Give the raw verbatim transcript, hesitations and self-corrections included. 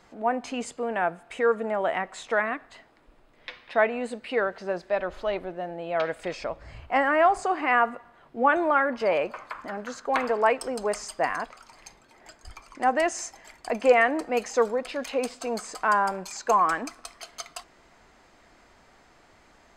one teaspoon of pure vanilla extract. Try to use a pure because it has better flavor than the artificial. And I also have one large egg, and I'm just going to lightly whisk that. Now this, again, makes a richer tasting um, scone.